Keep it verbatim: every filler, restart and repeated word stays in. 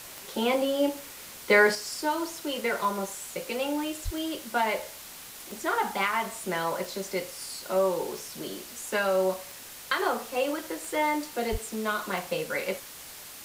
candy. They're so sweet. They're almost sickeningly sweet, but it's not a bad smell. It's just, it's so sweet. So I'm okay with the scent, but it's not my favorite. It's